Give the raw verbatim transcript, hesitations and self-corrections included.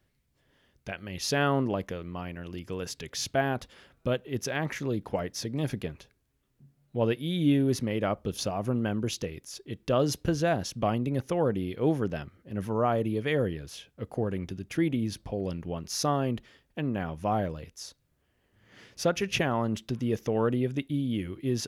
That may sound like a minor legalistic spat, but it's actually quite significant. While the E U is made up of sovereign member states, it does possess binding authority over them in a variety of areas, according to the treaties Poland once signed and now violates. Such a challenge to the authority of the E U is